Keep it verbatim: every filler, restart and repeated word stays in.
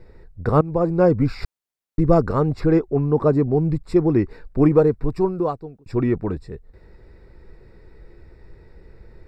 গান বাজনায় বিশ্ব প্রতিভা গান ছেড়ে অন্য কাজে মন দিচ্ছে বলে পরিবারে প্রচণ্ড আতঙ্ক ছড়িয়ে পড়েছে।